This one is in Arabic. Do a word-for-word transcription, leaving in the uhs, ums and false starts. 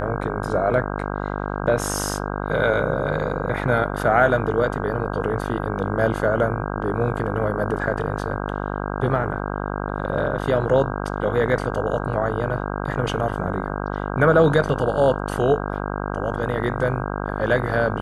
ممكن تزعلك، بس آه، احنا في عالم دلوقتي بقينا مضطرين فيه ان المال فعلا بي- ممكن ان هو يمدد حياة الانسان. بمعنى آه، في امراض لو هي جات لطبقات معينة احنا مش هنعرف نعالجها، انما لو جات لطبقات فوق، طبقات غنية جدا، علاجها